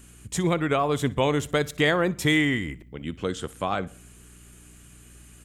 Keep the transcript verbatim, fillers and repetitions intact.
two hundred dollars in bonus bets guaranteed when you place a five